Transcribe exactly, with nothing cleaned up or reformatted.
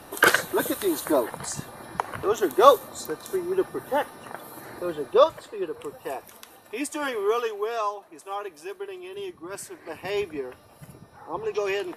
Look at these goats. Those are goats. That's for you to protect. Those are goats for you to protect. He's doing really well. He's not exhibiting any aggressive behavior. I'm going to go ahead and